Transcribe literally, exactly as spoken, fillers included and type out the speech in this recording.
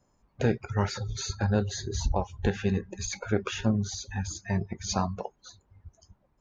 Take Russell's analysis of definite descriptions as an example.